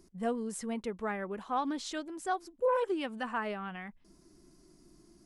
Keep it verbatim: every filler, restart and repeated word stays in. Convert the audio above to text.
Those who enter Briarwood Hall must show themselves worthy of the high honor.